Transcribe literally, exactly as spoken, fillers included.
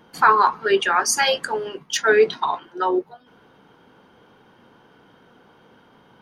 放學去左西貢翠塘路公園